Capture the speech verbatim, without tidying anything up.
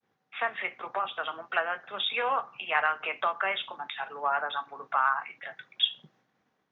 S'han fet propostes amb un pla d'actuació i ara el que toca és començar-lo a desenvolupar entre tots.